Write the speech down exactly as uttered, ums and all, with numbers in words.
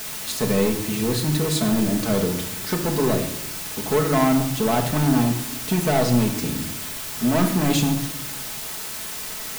Today, as you listen to a sermon entitled Triple Delight, recorded on July twenty-ninth, two thousand eighteen. For more information,